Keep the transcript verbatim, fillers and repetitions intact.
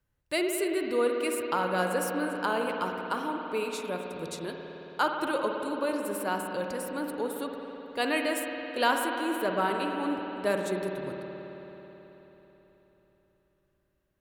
تٔمۍ سٕنٛدِ دورٕ کِس آغازس منٛز آیہِ اکھ اَہَم پیش رفت وُچھنہٕ اکترٕہ اکتوبر زٕ ساس أٹھس منٛز اوسُکھ کنڑڑس کلاسیکی زبانہِ ہُنٛد درجہٕ دِیُتمُت۔